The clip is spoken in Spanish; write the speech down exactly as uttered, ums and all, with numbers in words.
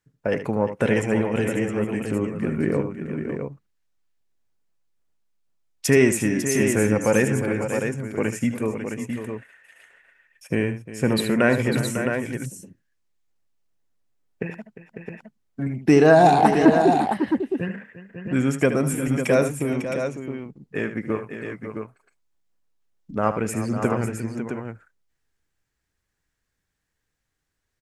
Hay como tres ahí ofreciendo actitud, Dios mío, Dios mío. Sí, sí, sí, se desaparecen, se desaparecen, pobrecito, pobrecito. Sí, se nos fue un ángel, un ángel. Literal. De esos que andan sin caso, épico, épico. No, pero sí es un tema, es un tema.